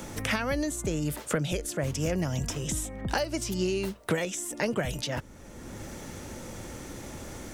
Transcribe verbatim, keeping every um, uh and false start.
Karen and Steve from Hits Radio nineties. Over to you, Grace and Granger.